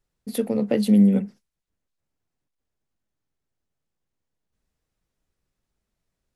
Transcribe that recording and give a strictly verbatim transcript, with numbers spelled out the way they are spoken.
ceux qu'on n'a pas du minimum.